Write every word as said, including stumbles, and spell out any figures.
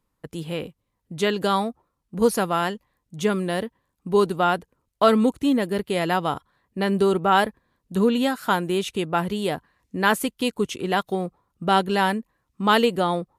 جاتی ہے جلگاؤں، بھوساوال، جمنر، بودواد اور مکتی نگر کے علاوہ نندوربار، دھولیہ خاندیش کے باہریہ ناسک کے کچھ علاقوں باگلان، مالیگاؤں